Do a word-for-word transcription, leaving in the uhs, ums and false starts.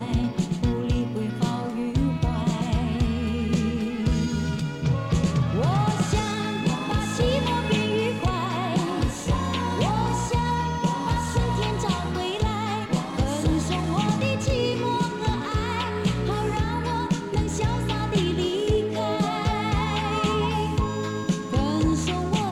不理会好与坏。我想把寂寞变愉快，我想把春天找回来，分送我的寂寞和爱，好让我能潇洒地离开。分送我